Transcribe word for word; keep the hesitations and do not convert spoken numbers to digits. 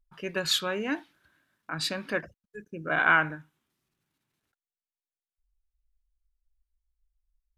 كده شوية عشان تركيزك يبقى أعلى.